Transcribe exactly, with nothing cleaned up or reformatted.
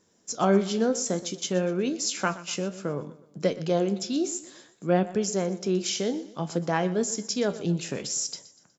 Its original statutory structure from that guarantees representation of a diversity of interest.